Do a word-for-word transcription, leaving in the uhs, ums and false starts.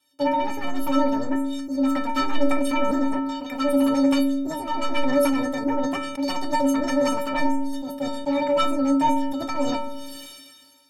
En el programa sobre los niños y nos comportamos realmente como si fuéramos niños, ¿no? Recordamos esas anécdotas y eso no, no, no, no es realmente muy bonita, porque cada quien tiene sus amigos, niños a los abuelos, este, pero recordar esos momentos